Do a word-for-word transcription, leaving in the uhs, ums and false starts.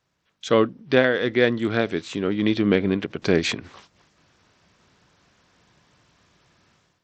So there again you have it, you know, you need to make an interpretation.